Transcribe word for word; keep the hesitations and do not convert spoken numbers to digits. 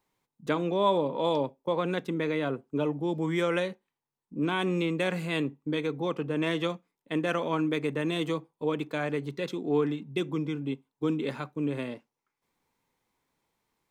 Jangowo o koko natti mbegeyal ngal guubu violet nanni nder hen mbege goto danejo e nder on mbege danejo o waɗi kaareji tati ooli deggodirɗi gondi e hakkunde he